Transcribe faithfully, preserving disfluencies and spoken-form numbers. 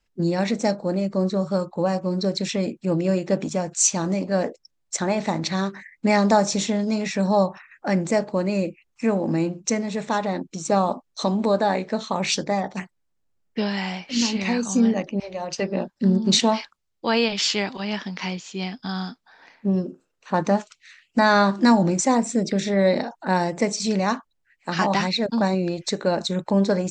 你要是在国内工作和国外工作，就是有没有一个比较强的一个强烈反差？没想到其实那个时候，呃，你在国内是我们真的是发展比较蓬勃的一个好时代吧，对，蛮是开心的我们，跟你聊这个。嗯，你嗯，说，我也是，我也很开心，嗯，嗯，好的，那那我们下次就是呃再继续聊，然好的，后还是嗯关于这个就是工作的一